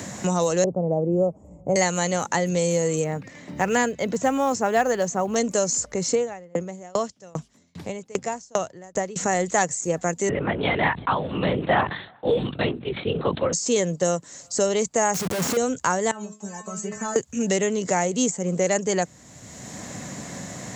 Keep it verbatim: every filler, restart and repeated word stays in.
Vamos a volver con el abrigo en la mano al mediodía. Hernán, empezamos a hablar de los aumentos que llegan en el mes de agosto. En este caso, la tarifa del taxi a partir de mañana aumenta un veinticinco por ciento. Sobre esta situación hablamos con la concejal Verónica Irizar, integrante de la